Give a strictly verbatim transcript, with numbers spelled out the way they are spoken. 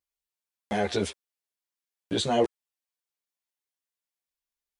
active just now.